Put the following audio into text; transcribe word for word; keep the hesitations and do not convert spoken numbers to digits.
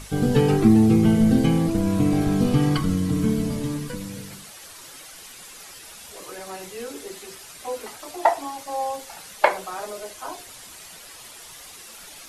we're going to want to do is just poke a couple small holes in the bottom of the cup.